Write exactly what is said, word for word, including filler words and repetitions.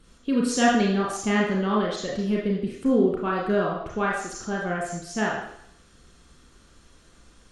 He would certainly not stand the knowledge that he had been befooled by a girl twice as clever as himself.